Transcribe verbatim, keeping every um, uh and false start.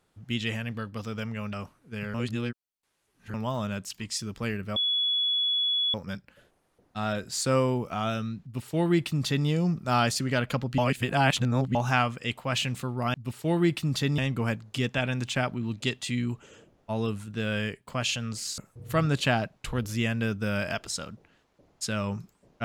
B J Hanningberg, both of them going to they're always doing well, and that speaks to the player development. Uh, so um, before we continue, uh, I see we got a couple people fit action, and we'll have a question for Ryan. Before we continue, and go ahead and get that in the chat. We will get to all of the questions from the chat towards the end of the episode. So